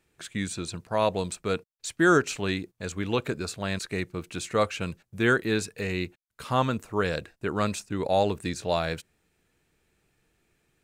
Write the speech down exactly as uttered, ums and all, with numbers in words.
excuses and problems, but spiritually, as we look at this landscape of destruction, there is a common thread that runs through all of these lives.